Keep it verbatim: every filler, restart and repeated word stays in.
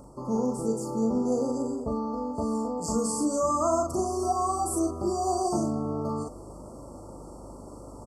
Confetti fumé, je suis rentré à ses pieds.